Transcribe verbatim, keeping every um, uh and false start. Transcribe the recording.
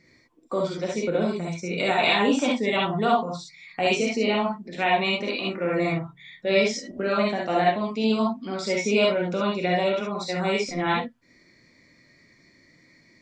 consultas psicológicas. Ahí sí estuviéramos locos, ahí sí estuviéramos realmente en problemas. Entonces, bro, me encantó hablar contigo. No sé si de pronto me quieras dar otro consejo adicional.